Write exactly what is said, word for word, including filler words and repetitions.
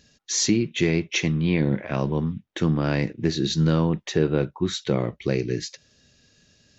See Jay Chenier album to my This Is No Tiva Gustar playlist.